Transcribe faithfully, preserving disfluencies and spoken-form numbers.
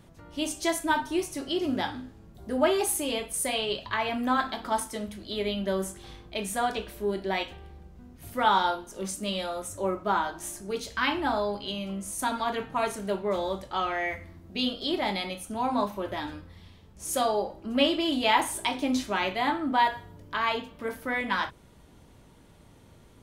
He's just not used to eating them. The way I see it, say, I am not accustomed to eating those exotic food like frogs or snails or bugs, which I know in some other parts of the world are being eaten and it's normal for them. So maybe yes, I can try them, but I prefer not.